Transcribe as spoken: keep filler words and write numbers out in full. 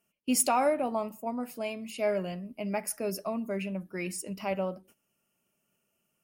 He starred along former Flame Sherilyn in Mexico's own version of Grease entitled